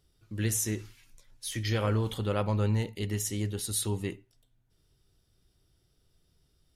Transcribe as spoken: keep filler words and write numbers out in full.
Blessé, suggère à l'autre de l'abandonner et d'essayer de se sauver.